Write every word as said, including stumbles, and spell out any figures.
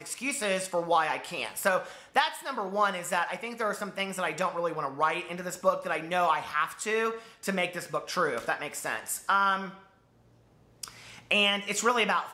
excuses for why I can't. So that's number one, is that I think there are some things that I don't really want to write into this book that I know I have to to make this book true, if that makes sense. Um, and it's really about